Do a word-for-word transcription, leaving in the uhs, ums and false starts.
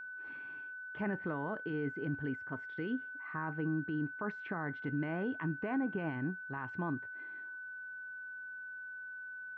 Kenneth Law is in police custody, having been first charged in May and then again last month.